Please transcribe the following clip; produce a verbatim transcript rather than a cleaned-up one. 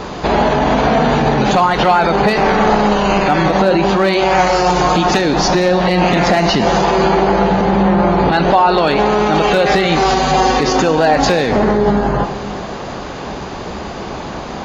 The Thai driver pit, number thirty-three, he too still in contention. And Phailoi, number thirteen, is still there too.